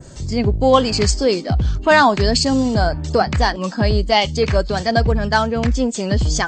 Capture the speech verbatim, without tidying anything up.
这个玻璃是碎的，会让我觉得生命的短暂。我们可以在这个短暂的过程当中尽情的去享